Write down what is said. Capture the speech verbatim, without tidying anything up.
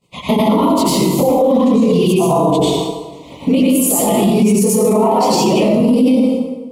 and up to four hundred years old. Mixed study uses a variety of weird